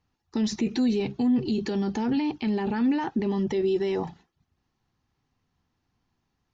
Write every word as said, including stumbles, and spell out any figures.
Constituye un hito notable en la Rambla de Montevideo.